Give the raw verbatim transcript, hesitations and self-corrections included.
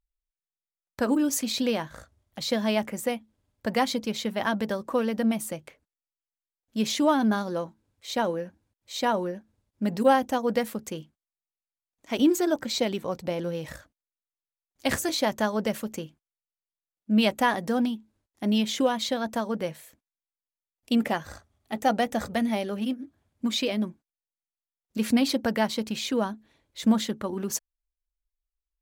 פאולוס השליח, אשר היה כזה, פגש את ישוע בדרכו לדמשק. ישוע אמר לו, שאול, שאול, מדוע אתה רודף אותי? האם זה לא קשה לבעוט באלוהיך? איך זה שאתה רודף אותי? מי אתה, אדוני? אני ישוע אשר אתה רודף. אם כך, אתה בטח בן האלוהים, מושיענו. לפני שפגש את ישוע, שמו של פאולוס